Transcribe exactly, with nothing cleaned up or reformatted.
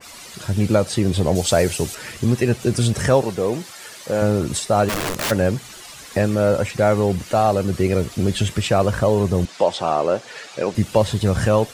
Dat ga ik niet laten zien, want er zijn allemaal cijfers op. Je moet in het, het is een Gelderdoom, uh, het stadion van Arnhem. En uh, als je daar wil betalen met dingen, dan moet je zo'n speciale Gelderdoom pas halen. En op die pas zet je dan geld.